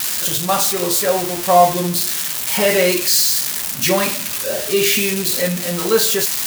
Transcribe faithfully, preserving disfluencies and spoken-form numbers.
such as musculoskeletal problems, headaches, joint uh, issues, and, and the list just